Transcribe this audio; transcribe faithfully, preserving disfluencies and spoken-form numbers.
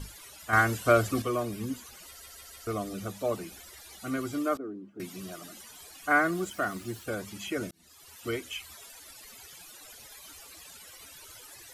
and personal belongings, along with her body. And there was another intriguing element. Anne was found with thirty shillings, which,